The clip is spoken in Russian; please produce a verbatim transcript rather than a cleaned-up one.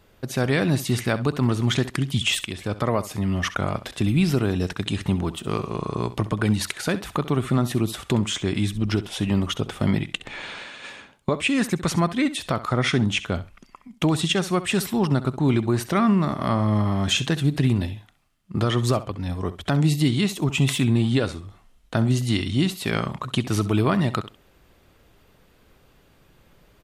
Хотя реальность, если об этом размышлять критически, если оторваться немножко от телевизора или от каких-нибудь э, пропагандистских сайтов, которые финансируются в том числе из бюджета Соединенных Штатов Америки. Вообще, если посмотреть так хорошенечко, то сейчас вообще сложно какую-либо из стран э, считать витриной, даже в Западной Европе. Там везде есть очень сильные язвы, там везде есть какие-то заболевания,